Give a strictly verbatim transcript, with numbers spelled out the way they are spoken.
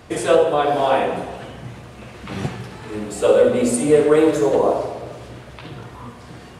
Picks up my mind. In southern D C it rains a lot.